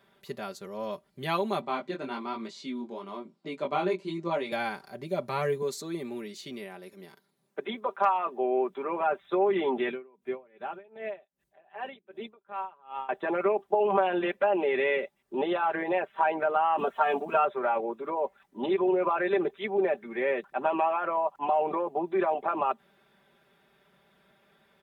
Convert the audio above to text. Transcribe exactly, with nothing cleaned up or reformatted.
ဖြစ်တာဆိုတော့မြောက်ဥမှာဘာပြဿနာမှမရှိဘူးပေါ့နော်ဒီကဘာလေးခီးသွားတွေကအဓိကဘာတွေကိုစိုးရင်မှုတွေရှိနေတာလေခင်ဗျပဋိပက္ခကိုသူတို့ကစိုးရင်တယ်လို့ပြောတယ်ဒါပေမဲ့အဲ့ဒီပဋိပက္ခဟာကျွန်တော်တို့ပုံမှန်လေပတ်နေတဲ့နေရာတွေနဲ့ဆိုင်သလားမဆိုင်ဘူးလားဆိုတာကိုသူတို့ညီပုံတွေဘာတွေလည်းမကြည့်ဘူးနဲ့တူတယ်အမှန်မှာကတော့မောင်တို့ဘူးတီတောင်ဖက်မှာ